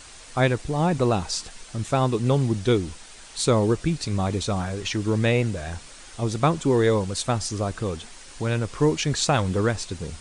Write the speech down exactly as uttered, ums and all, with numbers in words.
I had applied the last, and found that none would do, so, repeating my desire that she would remain there, I was about to hurry home as fast as I could, when an approaching sound arrested me.